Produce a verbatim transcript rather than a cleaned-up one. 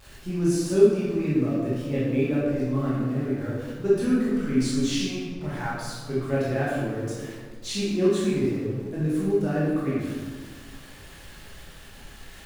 He was so deeply in love that he had made up his mind on marrying her, but through caprice, which she, perhaps, regretted afterwards, she ill-treated him, and the fool died of grief.